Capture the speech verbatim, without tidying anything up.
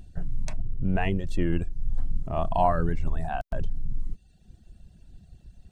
magnitude uh, R originally had.